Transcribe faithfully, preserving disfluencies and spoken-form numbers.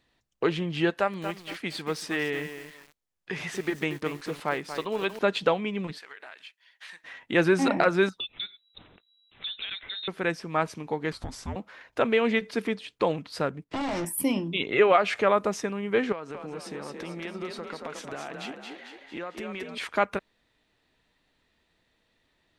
Hoje em dia tá muito difícil você receber bem pelo que você faz. Todo mundo vai tentar te dar um mínimo, isso é verdade. E às vezes, é. às vezes oferece o máximo em qualquer situação, também é um jeito de ser feito de tonto, sabe? É, sim. E eu acho que ela tá sendo invejosa com você. Ela tem medo da sua capacidade e ela tem medo de ficar atrás.